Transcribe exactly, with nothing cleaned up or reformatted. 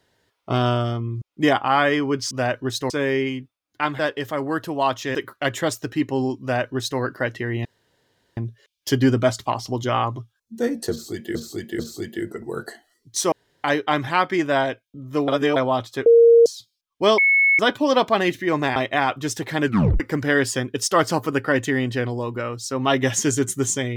Um, yeah, I would that restore say I'm that if I were to watch it, I trust the people that restore at Criterion to do the best possible job. They typically do, typically do, typically do good work. So I, I'm happy that the way I watched it. Well, as I pull it up on H B O Max, my app, just to kind of do a comparison, it starts off with the Criterion Channel logo. So my guess is it's the same.